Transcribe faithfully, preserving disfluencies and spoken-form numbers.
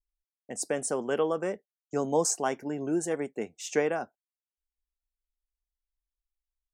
and spend so little of it, you'll most likely lose everything, straight up.